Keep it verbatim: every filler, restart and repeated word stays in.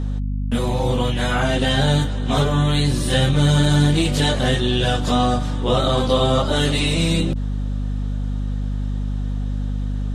نور على مر الزمان تألقا وأضاء لي